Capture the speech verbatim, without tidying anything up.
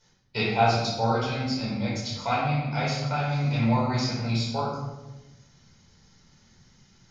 It has its origins in mixed climbing, ice climbing, and more recently sport climbing.